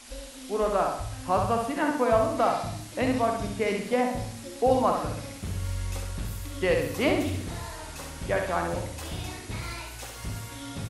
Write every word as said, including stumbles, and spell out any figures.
Burada fazlasıyla koyalım da en ufak bir tehlike olmasın deriz değil mi? Gerçi hani o